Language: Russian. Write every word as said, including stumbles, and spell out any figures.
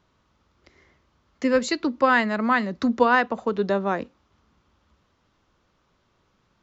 ты вообще тупая нормально тупая походу давай